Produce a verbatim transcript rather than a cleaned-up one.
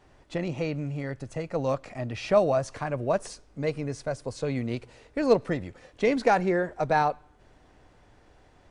Jenny Hayden here to take a look and to show us kind of what's making this festival so unique. Here's a little preview. James got here about